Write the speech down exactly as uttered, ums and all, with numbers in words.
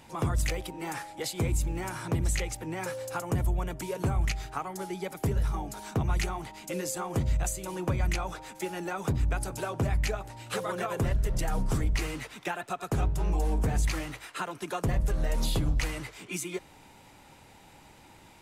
My heart's vacant now, yeah she hates me now. I made mistakes but now, I don't ever wanna be alone. I don't really ever feel at home, on my own, in the zone. That's the only way I know, feeling low, about to blow back up. Here I won't ever let the doubt creep in. Gotta pop a couple more aspirin. I don't think I'll ever let you win. Easier